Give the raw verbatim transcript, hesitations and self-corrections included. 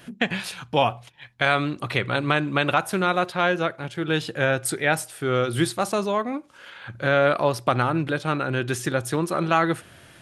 Boah, ähm, okay, mein, mein, mein rationaler Teil sagt natürlich, äh, zuerst für Süßwasser sorgen, äh, aus Bananenblättern eine Destillationsanlage